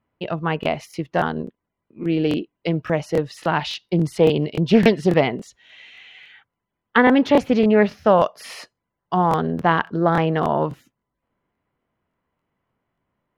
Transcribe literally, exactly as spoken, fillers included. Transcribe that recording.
of my guests who've done really impressive slash insane endurance events. And I'm interested in your thoughts on that line of